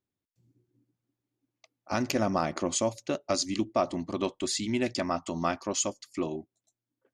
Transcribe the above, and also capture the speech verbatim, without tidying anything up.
Anche la Microsoft ha sviluppato un prodotto simile chiamato Microsoft Flow.